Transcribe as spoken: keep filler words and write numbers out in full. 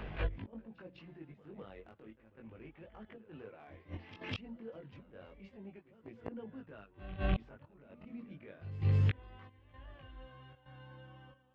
Mampukah cinta disemai atau ikatan mereka akan terlerai? Cinta Arjuna, Isnin hingga Khamis enam petang di Sakura T V tiga.